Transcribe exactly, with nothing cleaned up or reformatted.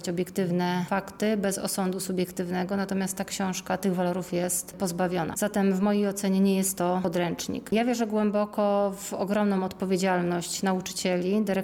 obiektywne fakty, bez osądu subiektywnego, natomiast ta książka tych walorów jest pozbawiona. Zatem w mojej ocenie nie jest to podręcznik. Ja wierzę głęboko w ogromną odpowiedzialność nauczycieli, dyrektorów,